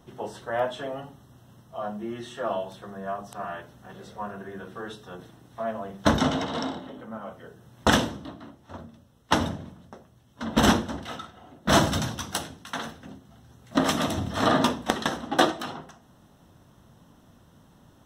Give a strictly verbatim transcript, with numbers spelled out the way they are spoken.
people scratching on these shelves from the outside. I just wanted to be the first to finally take them out here.